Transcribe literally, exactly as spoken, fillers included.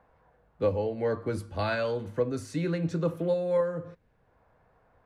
The homework was piled from the ceiling to the floor.